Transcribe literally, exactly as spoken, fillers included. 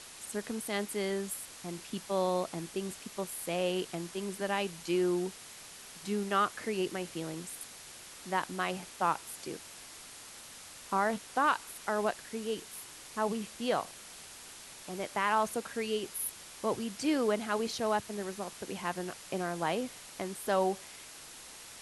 circumstances and people and things people say and things that I do do not create my feelings, that my thoughts do. Our thoughts are what creates how we feel. And it, that also creates what we do and how we show up and the results that we have in, in our life. And so